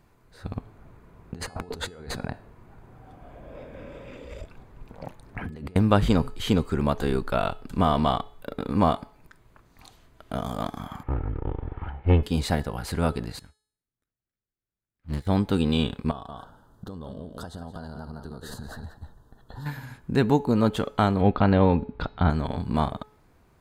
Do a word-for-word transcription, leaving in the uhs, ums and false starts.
そうでサポートしてるわけですよね。で現場火の火の車というか、まあまあまあ、あ返金したりとかするわけですよ。でその時にまあどんどん会社のお金がなくなっていくわけですね。で僕のちょあのお金をあのまあ